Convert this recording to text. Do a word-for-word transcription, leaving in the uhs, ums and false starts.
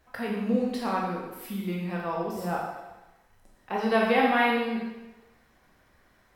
kein Montage-Feeling heraus. Ja. Also da wäre mein